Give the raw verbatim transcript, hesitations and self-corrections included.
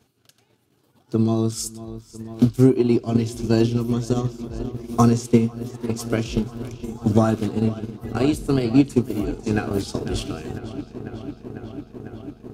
the most brutally honest version of myself. Honesty, expression, vibe and energy. I used to make YouTube videos and that was soul destroying.